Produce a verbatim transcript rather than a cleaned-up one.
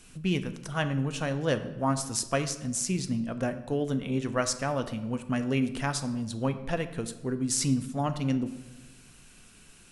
Be that the time in which I live wants the spice and seasoning of that golden age of rascality in which my Lady Castlemaine's white petticoats were to be seen flaunting in the